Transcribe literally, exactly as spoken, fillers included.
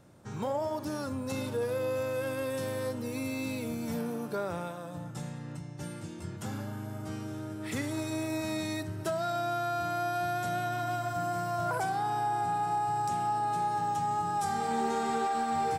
모든 일의 이유가